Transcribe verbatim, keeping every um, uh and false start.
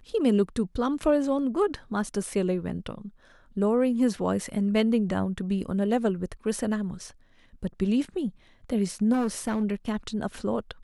"He may look too plump for his own good," Master Sealy went on, lowering his voice and bending down to be on a level with Chrysanamos. "But believe me, there is no sounder captain afloat.